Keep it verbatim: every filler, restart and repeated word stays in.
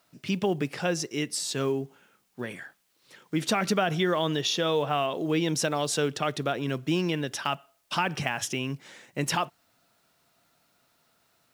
people because it's so rare. We've talked about here on the show how Williamson also talked about, you know, being in the top podcasting and top